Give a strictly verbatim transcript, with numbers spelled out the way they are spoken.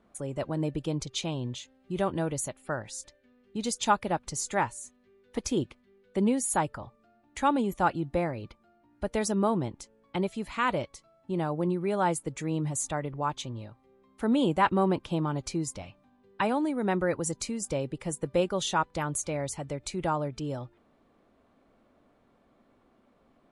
that when they begin to change, you don't notice at first. You just chalk it up to stress, fatigue, the news cycle, trauma you thought you'd buried. But there's a moment, and if you've had it, you know, when you realize the dream has started watching you. For me, that moment came on a Tuesday. I only remember it was a Tuesday because the bagel shop downstairs had their two dollar deal,